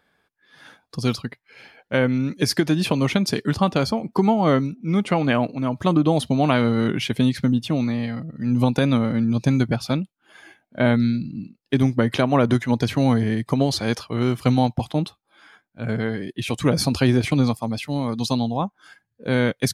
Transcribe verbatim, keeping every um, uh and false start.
tenter le truc. Euh, et ce que t'as dit sur Notion, c'est ultra intéressant. Comment euh, nous, tu vois, on est en, on est en plein dedans en ce moment là euh, chez Phoenix Mobility, on est euh, une vingtaine, euh, une vingtaine de personnes. Euh, et donc, bah, clairement, la documentation est, commence à être euh, vraiment importante, euh, et surtout la centralisation des informations euh, dans un endroit. Euh, est-ce